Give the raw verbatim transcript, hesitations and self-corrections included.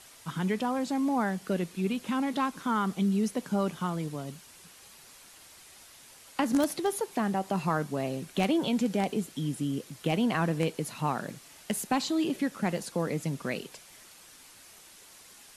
one hundred dollars or more, go to beauty counter dot com and use the code Hollywood. As most of us have found out the hard way, getting into debt is easy, getting out of it is hard, especially if your credit score isn't great.